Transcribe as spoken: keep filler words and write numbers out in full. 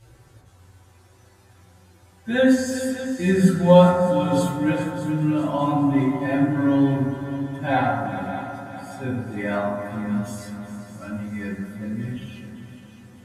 This is what was written on the emerald tablet, said the alchemist when he had finished.